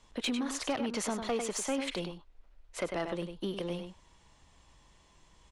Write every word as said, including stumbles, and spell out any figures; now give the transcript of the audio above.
But you must get me to some place of safety, said Beverly eagerly.